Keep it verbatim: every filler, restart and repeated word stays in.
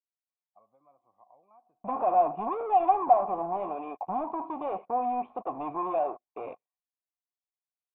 だから自分が選んだわけじゃないのに、この土地でそういう人と巡り合うって、